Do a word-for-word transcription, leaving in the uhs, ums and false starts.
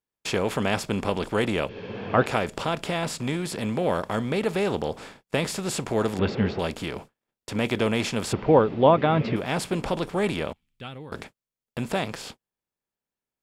Show from Aspen Public Radio. Archive podcasts, news, and more are made available thanks to the support of listeners like you. To make a donation of support, log on to aspen public radio dot org. And thanks.